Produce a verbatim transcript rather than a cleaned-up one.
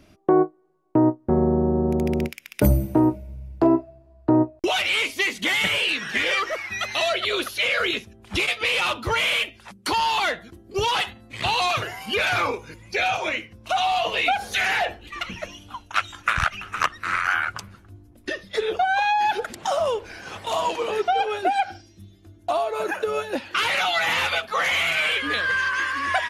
What is this game, dude? Are you serious? Give me a green card! What are you doing? Holy shit! oh, oh, don't do it! Oh, don't do it! I don't have a green!